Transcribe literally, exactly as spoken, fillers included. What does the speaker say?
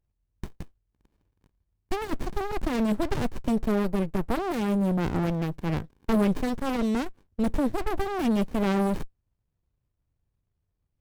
Ina cikin mutane hudu a cikin tawagar da gwamna ya nema a wannan karan. A wancan karan ma mutum hudu gwamnan ya kirawo